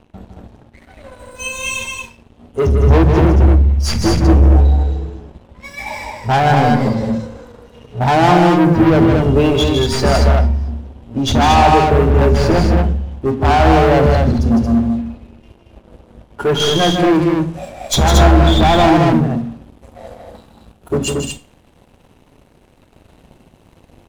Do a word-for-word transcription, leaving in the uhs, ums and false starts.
कृष्ण की चरण शरण है कुछ